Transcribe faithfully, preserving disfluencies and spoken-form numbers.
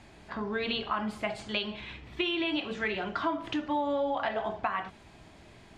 a really unsettling feeling. It was really uncomfortable, a lot of bad